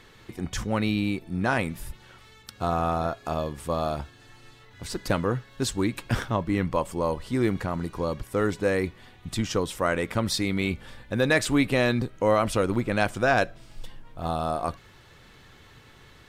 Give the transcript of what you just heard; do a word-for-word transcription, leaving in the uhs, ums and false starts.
and twenty-ninth uh, of uh, of September, this week. I'll be in Buffalo, Helium Comedy Club, Thursday, and two shows Friday. Come see me. And the next weekend, or I'm sorry, the weekend after that, uh,